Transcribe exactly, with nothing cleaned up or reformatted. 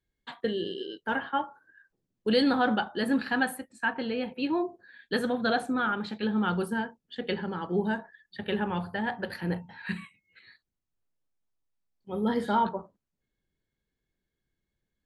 تحت الطرحه وليل نهار بقى، لازم خمس ست ساعات اللي هي فيهم لازم افضل اسمع مشاكلها مع جوزها، مشاكلها مع ابوها، مشاكلها مع اختها، بتخنق. والله صعبه.